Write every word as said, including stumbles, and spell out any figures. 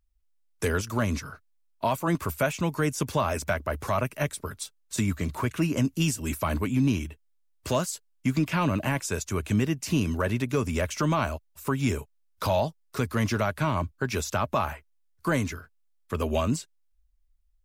There's Grainger, offering professional-grade supplies backed by product experts so you can quickly and easily find what you need. Plus, you can count on access to a committed team ready to go the extra mile for you. Call, click Grainger dot com, or just stop by. Grainger, for the ones